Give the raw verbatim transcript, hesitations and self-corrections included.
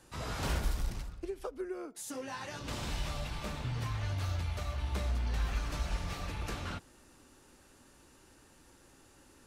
Il est fabuleux.